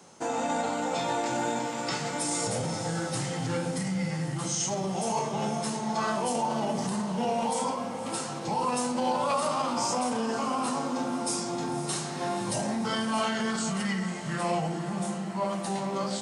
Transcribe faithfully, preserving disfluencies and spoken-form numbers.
Donde el aire es limpio, con las